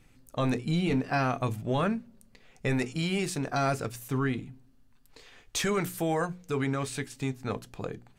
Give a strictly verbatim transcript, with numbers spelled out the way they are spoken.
on the E and A of one, and the E's and A's of three. Two and four, there'll be no sixteenth notes played.